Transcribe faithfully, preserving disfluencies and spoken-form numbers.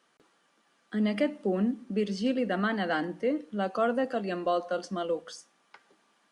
En aquest punt, Virgili demana a Dante la corda que li envolta els malucs.